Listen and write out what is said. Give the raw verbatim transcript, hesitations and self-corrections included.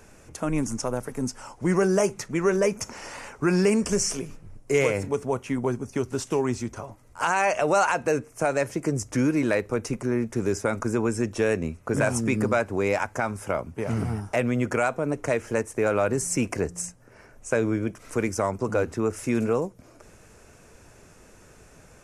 Tonians and South Africans, we relate. We relate relentlessly yeah. with, with what you with, with your, the stories you tell. I well, uh, the South Africans do relate particularly to this one because it was a journey. Because mm. I speak about where I come from, yeah. mm. and when you grow up on the Cape Flats, there are a lot of secrets. So we would, for example, go to a funeral.